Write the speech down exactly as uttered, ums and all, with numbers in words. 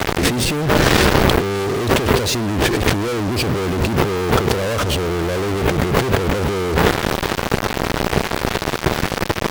edificio. Eh, esto está siendo estudiado incluso por el equipo que trabaja sobre la ley de P P P por parte de